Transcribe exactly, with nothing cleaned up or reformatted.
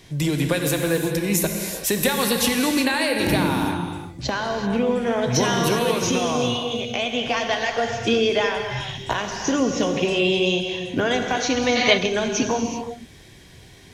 Dio, dipende sempre dai punti di vista. Sentiamo se ci illumina Erika. Ciao Bruno, ciao Cini, Erika dalla costiera, astruso che non è facilmente, che non si comporta